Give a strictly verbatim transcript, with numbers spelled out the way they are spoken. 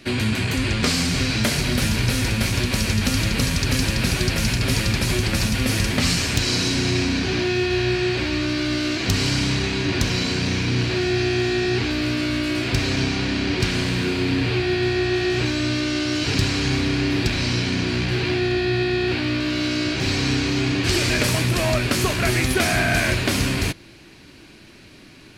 Tener control sobre mi ser.